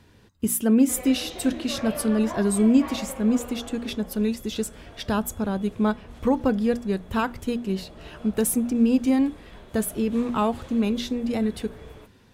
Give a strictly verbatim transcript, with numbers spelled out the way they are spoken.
islamistisch, türkisch-nationalistisch, also sunnitisch-islamistisch, türkisch-nationalistisches Staatsparadigma propagiert wird, tagtäglich. Und das sind die Medien, dass eben auch die Menschen, die eine Tür-